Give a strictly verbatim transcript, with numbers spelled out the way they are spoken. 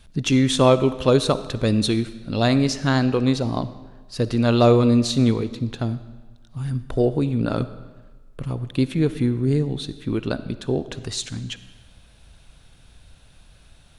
The Jew sidled close up to Ben-Zoof and, laying his hand on his arm, said in a low and insinuating tone, "I am poor, you know, but I would give you a few reals if you would let me talk to this stranger."